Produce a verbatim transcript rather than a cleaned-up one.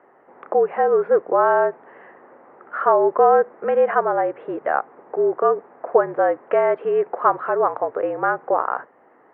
กูแค่รู้สึกว่าเขาก็ไม่ได้ทำอะไรผิดอ่ะกูก็ควรจะแก้ที่ความคาดหวังของตัวเองมากกว่า